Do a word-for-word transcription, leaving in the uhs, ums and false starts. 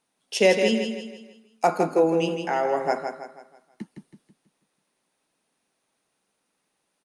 Chebi ach a gcónaí ábhartha.